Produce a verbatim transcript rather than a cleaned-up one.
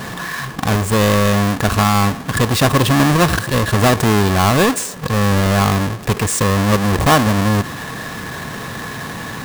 אז ככה, אחרי תשעה חודשים במזרח, חזרתי לארץ, היה טקס מאוד מיוחד,